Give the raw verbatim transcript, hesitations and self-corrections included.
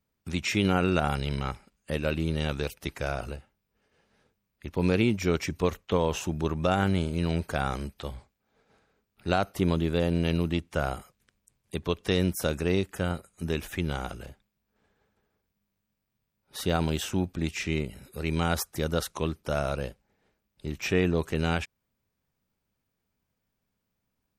Vicina all'anima è la linea verticale. Il pomeriggio ci portò suburbani in un canto. L'attimo divenne nudità e potenza greca del finale. Siamo i supplici rimasti ad ascoltare il cielo che nasce